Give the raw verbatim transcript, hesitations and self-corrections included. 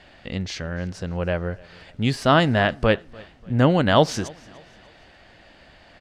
insurance and whatever. And you sign that, but no one else is